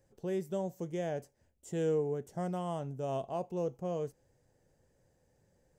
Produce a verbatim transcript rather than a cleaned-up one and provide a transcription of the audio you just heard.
Please don't forget to turn on the upload post